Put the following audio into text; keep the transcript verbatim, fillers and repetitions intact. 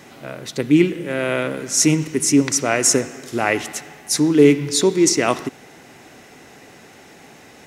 äh, stabil äh, sind bzw. leicht zulegen, so wie es ja auch die